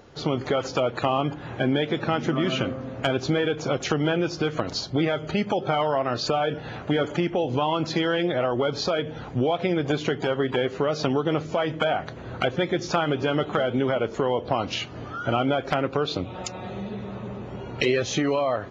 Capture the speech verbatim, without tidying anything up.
with guts dot com and make a contribution. And it's made a, a tremendous difference. We have people power on our side. We have people volunteering at our website, walking the district every day for us, and we're going to fight back. I think it's time a Democrat knew how to throw a punch, and I'm that kind of person. Yes, you are.